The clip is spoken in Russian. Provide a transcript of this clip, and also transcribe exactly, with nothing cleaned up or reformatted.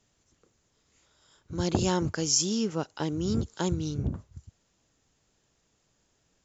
марьям казиева аминь аминь